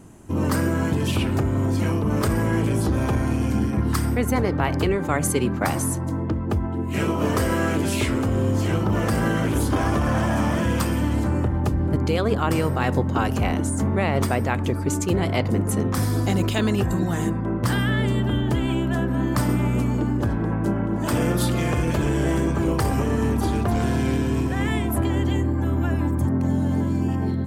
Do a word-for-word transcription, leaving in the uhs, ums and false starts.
Presented by InterVarsity Press. Your word is truth, your word is life. A daily audio Bible podcast read by Doctor Christina Edmondson and Ekemini Uwan.